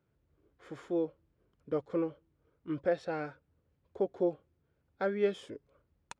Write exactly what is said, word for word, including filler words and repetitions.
fufuo, dɔkono, mpɛsaa, koko, awiesu.